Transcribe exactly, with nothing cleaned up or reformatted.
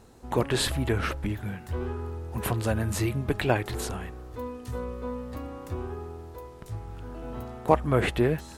Gottes widerspiegeln und von seinen Segen begleitet sein. Gott möchte,